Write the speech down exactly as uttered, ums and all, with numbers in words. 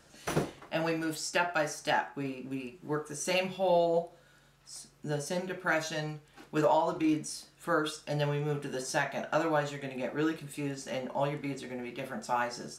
And we move step by step. We, we work the same hole, the same depression with all the beads first, and then we move to the second. Otherwise you're going to get really confused and all your beads are going to be different sizes.